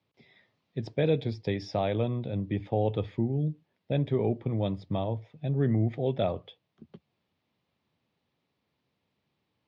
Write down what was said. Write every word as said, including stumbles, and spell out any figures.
It's better to stay silent and be thought a fool than to open one's mouth and remove all doubt.